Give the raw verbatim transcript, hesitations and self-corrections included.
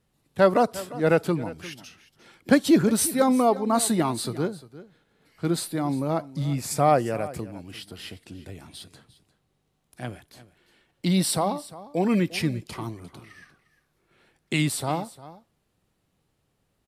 Tevrat yaratılmamıştır. Peki Hristiyanlığa bu nasıl yansıdı? Hristiyanlığa İsa yaratılmamıştır şeklinde yansıdı. Evet. İsa onun için Tanrı'dır. İsa